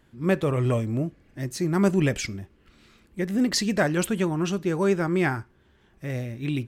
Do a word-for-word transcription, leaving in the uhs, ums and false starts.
με το ρολόι μου, έτσι, να με δουλέψουν. Γιατί δεν εξηγείται αλλιώς το γεγονός ότι εγώ είδα μια ε,